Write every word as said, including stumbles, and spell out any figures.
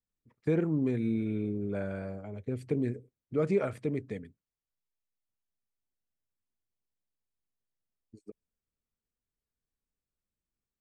ترم ال انا كده في ترم دلوقتي، انا في الترم الثامن.